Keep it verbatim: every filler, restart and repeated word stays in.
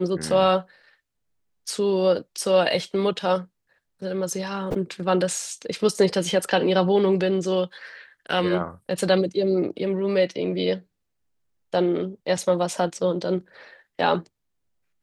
so Mhm. zur zu zur echten Mutter. Und dann immer so: „Ja, und wir waren das ich wusste nicht, dass ich jetzt grad in ihrer Wohnung bin“, so, ähm, Ja. als sie dann mit ihrem ihrem Roommate irgendwie dann erst mal was hat so und dann ja.